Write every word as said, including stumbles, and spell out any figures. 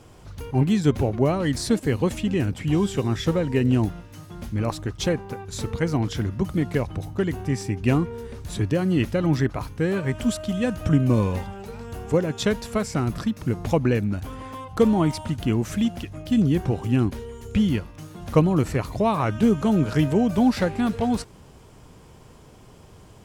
En guise de pourboire, il se fait refiler un tuyau sur un cheval gagnant. Mais lorsque Chet se présente chez le bookmaker pour collecter ses gains, ce dernier est allongé par terre et tout ce qu'il y a de plus mort. Voilà Chet face à un triple problème. Comment expliquer aux flics qu'il n'y est pour rien ? Pire, comment le faire croire à deux gangs rivaux dont chacun pense